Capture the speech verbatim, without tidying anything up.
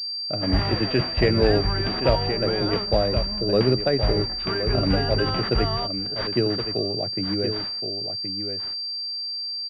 Um, is it just general stuff that can be applied all over the place, or um, are there specific um, skills for like the U S for like the U S?